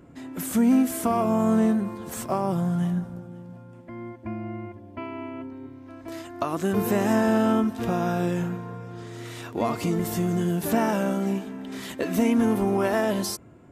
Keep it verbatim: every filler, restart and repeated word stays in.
Free falling, falling. All the vampire walking through the valley, they move west.